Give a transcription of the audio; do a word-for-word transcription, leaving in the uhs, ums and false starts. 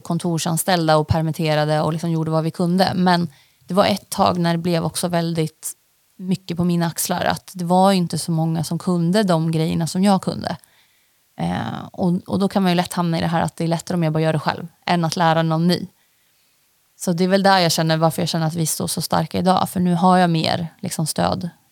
kontorsanställda och permitterade och liksom gjorde vad vi kunde. Men det var ett tag när det blev också väldigt mycket på mina axlar. Att det var inte så många som kunde de grejerna som jag kunde. Eh, och, och då kan man ju lätt hamna i det här att det är lättare om jag bara gör det själv än att lära någon ny. Så det är väl där jag känner varför jag känner att vi står så starka idag. För nu har jag mer liksom, stöd